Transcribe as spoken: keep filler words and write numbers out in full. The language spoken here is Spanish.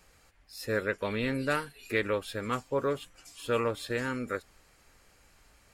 Se recomienda que los semáforos solo sean respuesta.